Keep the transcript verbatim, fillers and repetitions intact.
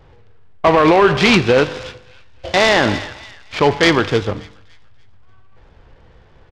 of our Lord Jesus and show favoritism.